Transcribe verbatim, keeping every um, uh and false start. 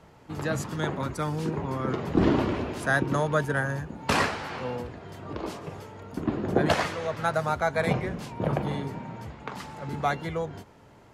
just मैं पहुंचा हूं और शायद नौ बज रहे हैं, तो अभी हम लोग अपना धमाका करेंगे क्योंकि अभी बाकी लोग